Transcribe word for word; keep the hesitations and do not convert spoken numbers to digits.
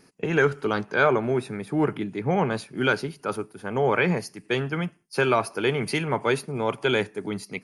Eile õhtul anti Ajaloomuuseumi Suurgildi hoones üle sihtasutuse Noor Ehe stipendiumid sel aastal enim silma paistnud noortele ehtekunstnikele.